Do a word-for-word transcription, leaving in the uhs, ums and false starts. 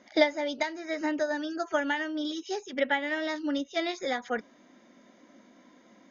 Los habitantes de Santo Domingo formaron milicias y prepararon las municiones de la fortaleza.